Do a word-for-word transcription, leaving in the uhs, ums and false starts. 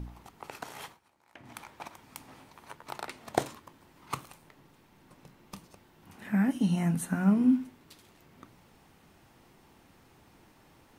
Hi, handsome.